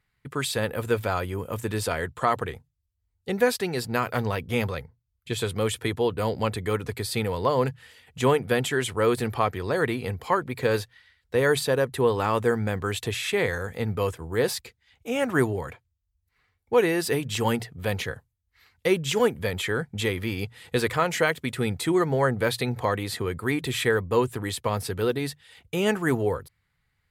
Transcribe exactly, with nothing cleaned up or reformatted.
percent of the value of the desired property. Investing is not unlike gambling. Just as most people don't want to go to the casino alone, joint ventures rose in popularity in part because they are set up to allow their members to share in both risk and reward. What is a joint venture? A joint venture, J V, is a contract between two or more investing parties who agree to share both the responsibilities and rewards.